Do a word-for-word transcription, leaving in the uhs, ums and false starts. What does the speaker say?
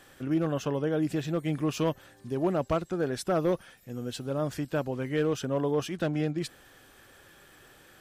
El vino no solo de Galicia, sino que incluso de buena parte del estado, en donde se darán cita bodegueros, enólogos y también